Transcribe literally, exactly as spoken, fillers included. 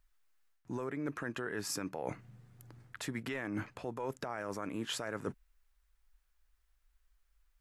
Loading the printer is simple. To begin, pull both dials on each side of the